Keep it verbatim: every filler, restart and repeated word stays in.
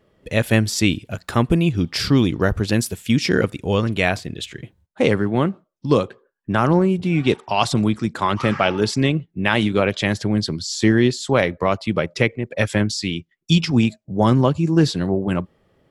F M C, a company who truly represents the future of the oil and gas industry. Hey everyone, look, not only do you get awesome weekly content by listening, now you got a chance to win some serious swag brought to you by Technip F M C. Each week, one lucky listener will win a